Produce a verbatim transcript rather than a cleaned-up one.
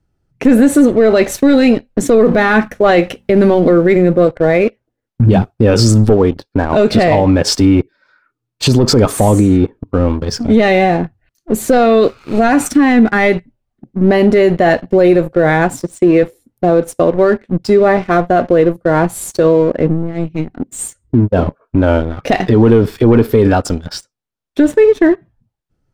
because this is, we're like swirling, so we're back like in the moment we're reading the book, right? Yeah, yeah, this is void now. Okay. Just all misty. It just looks like a foggy room, basically. Yeah, yeah. So last time I mended that blade of grass to see if that would spell work. Do I have that blade of grass still in my hands? No, no, no. Okay. It would have it would have faded out to mist. Just making sure.